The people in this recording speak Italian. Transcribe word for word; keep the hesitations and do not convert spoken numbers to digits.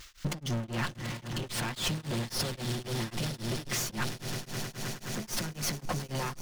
Giulia, il fascino della storia millenaria dell'Ixia. Le storie sono come l'acqua